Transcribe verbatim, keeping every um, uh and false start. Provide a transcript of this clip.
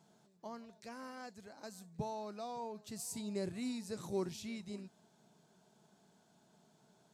آنقدر از بالا که سینه ریز خورشید این